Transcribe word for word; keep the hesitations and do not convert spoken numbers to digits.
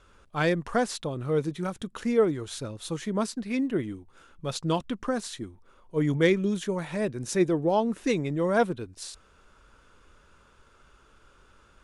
I impressed on her that you have to clear yourself, so she mustn't hinder you, must not depress you, or you may lose your head and say the wrong thing in your evidence.